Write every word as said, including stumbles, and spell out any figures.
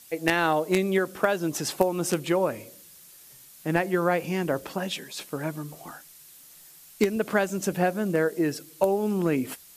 Right now, in your presence is fullness of joy. And at your right hand are pleasures forevermore. In the presence of heaven, there is only